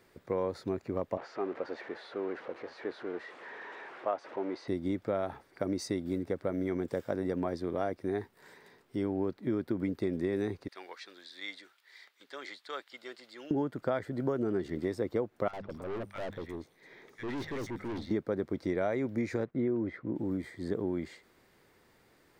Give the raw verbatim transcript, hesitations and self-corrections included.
Próximo que vai passando para essas pessoas, para que essas pessoas façam me seguir, para ficar me seguindo, que é para mim aumentar cada dia mais o like, né? E o YouTube entender, né? Que estão gostando dos vídeos. Então, gente, estou aqui diante de um outro cacho de banana, gente. Esse aqui é o prata, banana prata, gente. Eu deixei aqui uns dias para depois tirar e o bicho e os, os, os,